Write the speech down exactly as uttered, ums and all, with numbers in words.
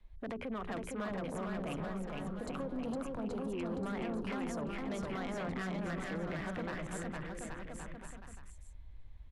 But I could not help smiling at one thing, but according to his point of view, my own castle meant my own and Master Ruben Hugabats.